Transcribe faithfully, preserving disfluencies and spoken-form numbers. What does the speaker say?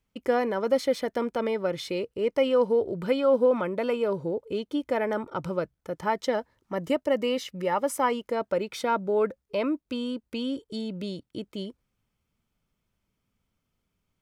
नवदशशतं तमे वर्षे एतयोः उभयोः मण्डलयोः एकीकरणम् अभवत् तथा च मध्यप्रदेश व्यावसायिक परीक्षा board M P P E B इति